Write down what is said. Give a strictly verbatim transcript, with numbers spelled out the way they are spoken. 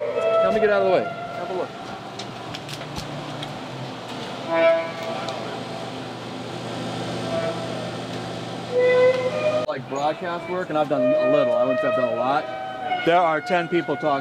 Let me get out of the way. Have a look. Like broadcast work, and I've done a little. I wouldn't say I've done a lot. There are ten people talking.